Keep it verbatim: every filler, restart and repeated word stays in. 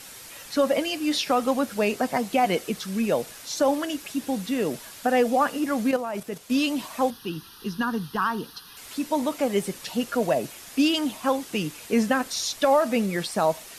So if any of you struggle with weight, like I get it, it's real. So many people do, but I want you to realize that being healthy is not a diet. People look at it as a takeaway. Being healthy is not starving yourself